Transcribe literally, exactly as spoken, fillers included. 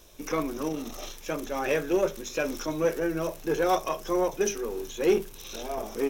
Coming home, sometimes I have lost, but some come right round up this, up, come up this road, see? Ah.